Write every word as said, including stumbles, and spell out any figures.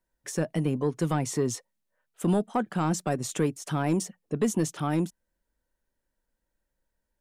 Alexa-enabled devices. For more podcasts by The Straits Times, The Business Times,